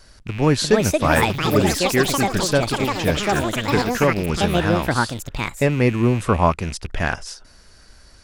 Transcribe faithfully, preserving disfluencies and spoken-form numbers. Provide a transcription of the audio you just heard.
The boy signified with a scarcely perceptible gesture that trouble was in the house, and made room for Hawkins to pass.